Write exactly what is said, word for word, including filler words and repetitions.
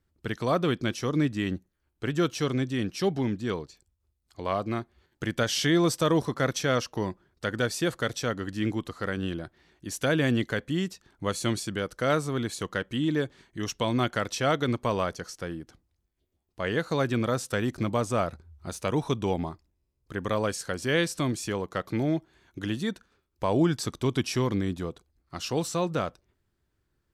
Прикладывать на черный день. Придет черный день, что будем делать? Ладно. Притащила старуха корчашку. Тогда все в корчагах деньгу-то хоронили. И стали они копить, во всем себе отказывали, все копили, и уж полна корчага на палатях стоит. Поехал один раз старик на базар, а старуха дома. Прибралась с хозяйством, села к окну, глядит, по улице кто-то черный идет, а шел солдат.